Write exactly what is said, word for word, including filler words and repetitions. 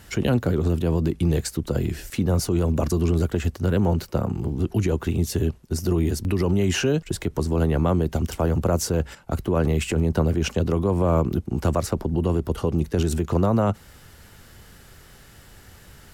Szynianka i Rozlewnia Wody Inex tutaj finansują w bardzo dużym zakresie ten remont. Tam udział Krynicy Zdrój jest dużo mniejszy. Wszystkie pozwolenia mamy, tam trwają prace. Aktualnie jest ściągnięta nawierzchnia drogowa. Ta warstwa podbudowy, podchodnik też jest wykonana.